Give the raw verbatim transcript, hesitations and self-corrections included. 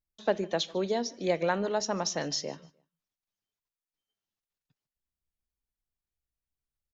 petites fulles hi ha glàndules amb essència.